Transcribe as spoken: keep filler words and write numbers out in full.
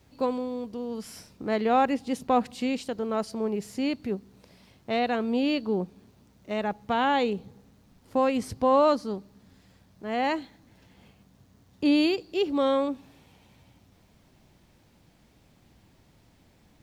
como um dos melhores desportistas do nosso município, era amigo, era pai, foi esposo, né? E irmão.